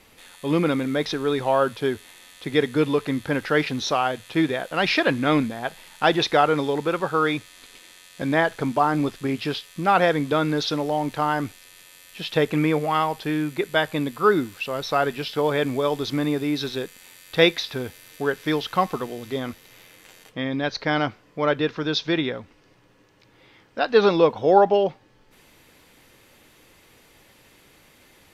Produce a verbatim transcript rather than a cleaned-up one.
aluminum, and it makes it really hard to to get a good looking penetration side to that. And I should have known that. I just got in a little bit of a hurry, and that combined with me just not having done this in a long time, just taking me a while to get back in the groove. So I decided just to go ahead and weld as many of these as it takes to where it feels comfortable again. And that's kind of what I did for this video. That doesn't look horrible.